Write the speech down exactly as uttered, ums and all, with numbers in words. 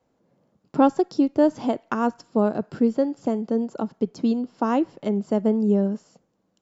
prosecutors had asked for a prison sentence of between five and seven years